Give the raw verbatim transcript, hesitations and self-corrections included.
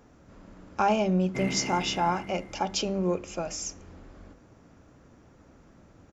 I am meeting Sasha at Tah Ching Road first